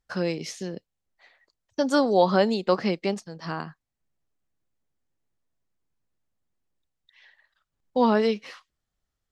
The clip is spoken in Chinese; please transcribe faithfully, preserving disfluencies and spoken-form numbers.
可以是，甚至我和你都可以变成他。我和你，